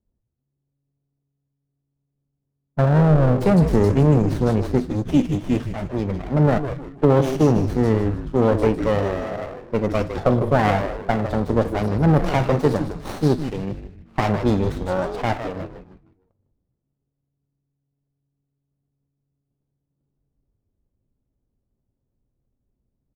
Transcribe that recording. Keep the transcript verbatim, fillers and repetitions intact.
哦，这样子，因为你说你是一季一季翻译的嘛，那么多数你是做这个这个在通话当中这个翻译，那么它跟这种视频翻译有什么差别呢？